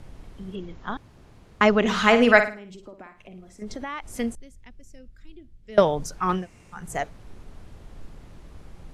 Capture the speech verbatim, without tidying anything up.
eating it up. I would highly recommend you go back and listen to that, since this episode kind of builds on the concept